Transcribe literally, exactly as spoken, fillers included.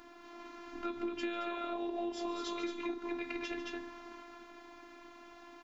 The Bujia also in the kitchen.